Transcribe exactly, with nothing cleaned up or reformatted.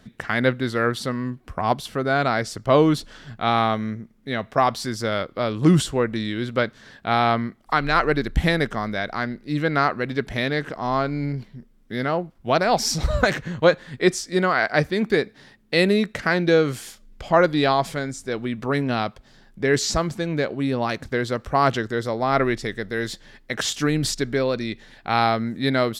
kind of deserves some props for that, I suppose. Um, you know, props is a, a loose word to use, but um, I'm not ready to panic on that. I'm even not ready to panic on, you know, what else? like what it's, you know, I, I think that any kind of part of the offense that we bring up, there's something that we like. There's a project. There's a lottery ticket. There's extreme stability. Um, you know,